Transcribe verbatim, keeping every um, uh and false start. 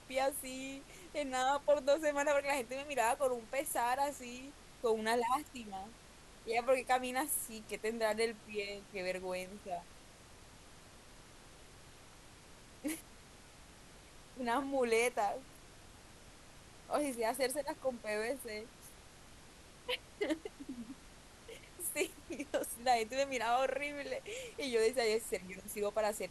Y así, en nada por dos semanas, porque la gente me miraba con un pesar así, con una lástima. Y ella, porque camina así? ¿Qué tendrá en el pie? Qué vergüenza. Unas muletas. O si sea hacérselas con P V C. Sí, o sea, la gente me miraba horrible. Y yo decía, "Ay, en serio, yo no sigo para hacer